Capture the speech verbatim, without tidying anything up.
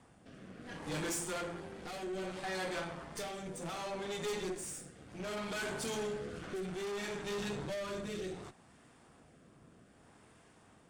يا مستر أول حاجة count how many digits. Number two compare digit by digit.